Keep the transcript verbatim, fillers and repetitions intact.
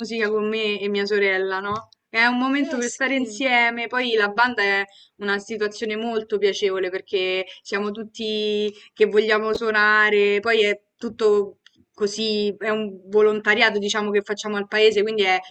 musica con me e mia sorella, no? È un momento Eh per stare sì. insieme, poi la banda è una situazione molto piacevole perché siamo tutti che vogliamo suonare, poi è tutto così, è un volontariato diciamo che facciamo al paese, quindi è